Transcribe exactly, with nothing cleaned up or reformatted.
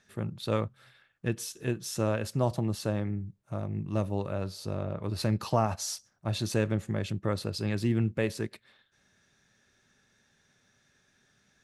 different. So it's it's uh, it's not on the same um, level as uh, or the same class, I should say, of information processing as even basic